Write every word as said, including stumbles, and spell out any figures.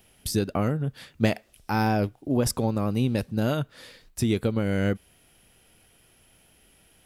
épisode un, là. Mais à où est-ce qu'on en est maintenant, tu sais, il y a comme un